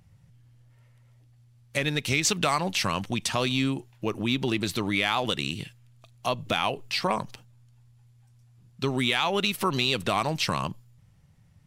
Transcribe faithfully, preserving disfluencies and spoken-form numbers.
And in the case of Donald Trump, we tell you what we believe is the reality about Trump. The reality for me of Donald Trump